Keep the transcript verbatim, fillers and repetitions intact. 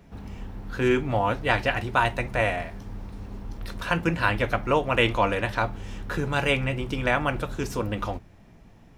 คือหมออยากจะอธิบายตั้งแต่ขั้นพื้นฐานเกี่ยวกับโรคมะเร็งก่อนเลยนะครับคือมะเร็งเนี่ยจริงๆแล้วมันก็คือส่วนหนึ่งของ